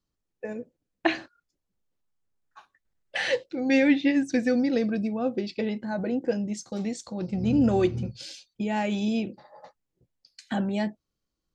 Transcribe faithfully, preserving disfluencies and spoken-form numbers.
Meu Jesus, eu me lembro de uma vez que a gente tava brincando de esconde-esconde de noite. E aí a minha